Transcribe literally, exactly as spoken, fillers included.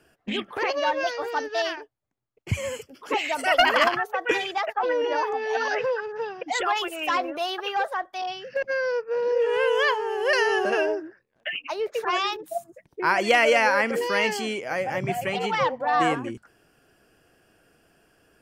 You crack your neck or something. You crack your back bone or something. That's why you don't have air. You're going sunbathing or something. Are you trans? Ah, uh, yeah, yeah. I'm Frenchy. I, I'm a Frenchy daily.